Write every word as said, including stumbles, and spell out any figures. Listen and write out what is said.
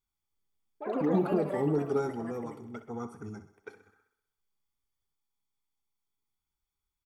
ممكن ممكن ابقى اقول لك درايف والله، ابعت لك ابعت لك اللينك.